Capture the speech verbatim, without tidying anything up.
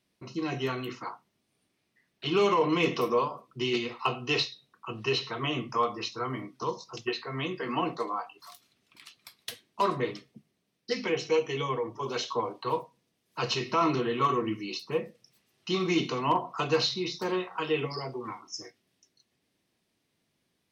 Una di anni fa. Il loro metodo di addes- addescamento, addestramento, addescamento è molto valido. Orbene, se prestate loro un po' d'ascolto, accettando le loro riviste, ti invitano ad assistere alle loro adunanze.